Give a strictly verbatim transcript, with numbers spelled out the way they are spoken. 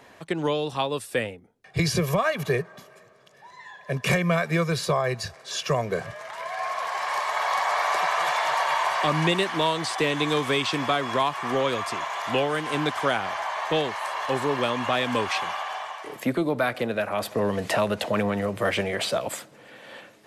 Rock and Roll Hall of Fame. He survived it and came out the other side stronger. A minute-long standing ovation by rock royalty. Lauren in the crowd, both overwhelmed by emotion. If you could go back into that hospital room and tell the twenty-one-year-old version of yourself